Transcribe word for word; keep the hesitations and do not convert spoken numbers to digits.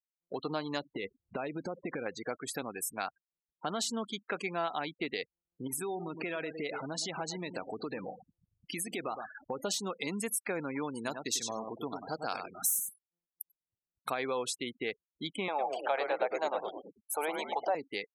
大人になってだいぶ経ってから自覚したのですが、話のきっかけが相手で水を向けられて話し始めたことでも、気づけば私の演説会のようになってしまうことが多々あります。会話をしていて意見を聞かれただけなのに、それに答えて